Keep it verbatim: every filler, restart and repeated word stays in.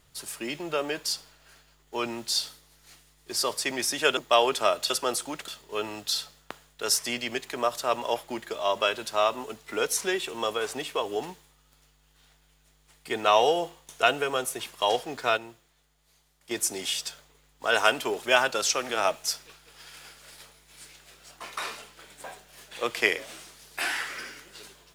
zufrieden damit und ist auch ziemlich sicher gebaut hat, dass man es gut und dass die, die mitgemacht haben, auch gut gearbeitet haben. Und plötzlich, und man weiß nicht warum, genau dann, wenn man es nicht brauchen kann, geht es nicht. Mal Hand hoch, wer hat das schon gehabt? Okay.